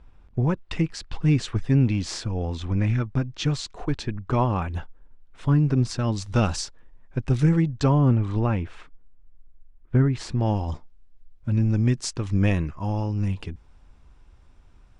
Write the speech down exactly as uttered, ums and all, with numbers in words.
What takes place within these souls when they have but just quitted God, find themselves thus, at the very dawn of life, very small, and in the midst of men all naked?